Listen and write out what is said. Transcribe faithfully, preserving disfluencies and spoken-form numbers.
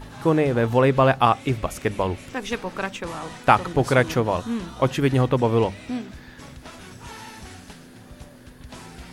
výkony ve volejbale a i v basketbalu. Takže pokračoval. Tak, pokračoval. Hmm. Očividně ho to bavilo. Hmm.